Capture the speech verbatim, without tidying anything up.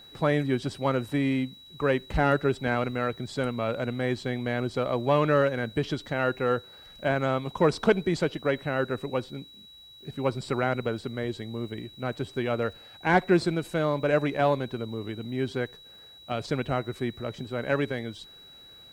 Plainview is just one of the great characters now in American cinema, an amazing man who's a, a loner, an ambitious character, and um, of course couldn't be such a great character if it wasn't if he wasn't surrounded by this amazing movie. Not just the other actors in the film, but every element of the movie, the music, uh, cinematography, production design, everything is